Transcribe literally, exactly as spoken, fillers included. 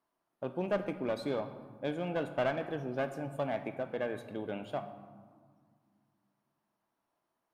El punt d'articulació és un dels paràmetres usats en fonètica per a descriure un so.